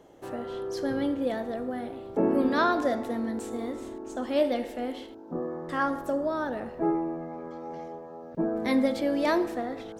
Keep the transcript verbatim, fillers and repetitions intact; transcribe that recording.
Fish swimming the other way, who nods at them and says, "So hey there, fish, how's the water?" And the two young fish